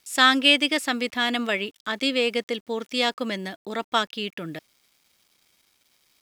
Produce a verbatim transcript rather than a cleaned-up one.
സാങ്കേതിക സംവിധാനം വഴി അതിവേഗത്തിൽ പൂർത്തിയാക്കുമെന്ന് ഉറപ്പാക്കിയിട്ടുണ്ട്